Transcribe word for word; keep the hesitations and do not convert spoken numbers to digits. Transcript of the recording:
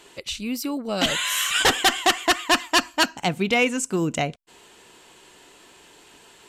Use your words. Every day is a school day.